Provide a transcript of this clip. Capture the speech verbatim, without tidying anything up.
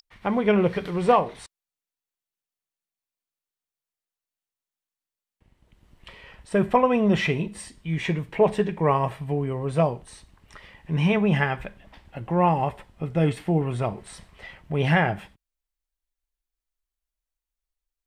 and we're going to look at the results. So following the sheets, you should have plotted a graph of all your results. And here we have a graph of those four results. We have